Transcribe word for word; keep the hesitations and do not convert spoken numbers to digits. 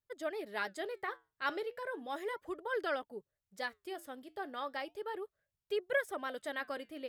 ଜଣେ ରାଜନେତା ଆମେରିକାର ମହିଳା ଫୁଟବଲ ଦଳକୁ ଜାତୀୟ ସଙ୍ଗୀତ ନ ଗାଇଥିବାରୁ ତୀବ୍ର ସମାଲୋଚନା କରିଥିଲେ।